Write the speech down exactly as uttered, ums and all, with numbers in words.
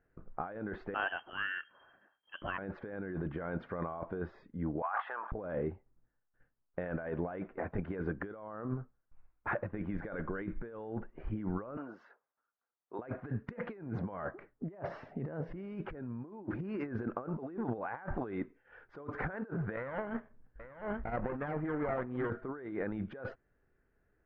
I understand. I, Giants fan, or you're the Giants front office. You watch him play, and I like. I think he has a good arm. I think he's got a great build. He runs like the Dickens, Mark. Yes, he does. He can move. He is an unbelievable athlete. So it's kind of there. Uh, but now here we are in year three, and he just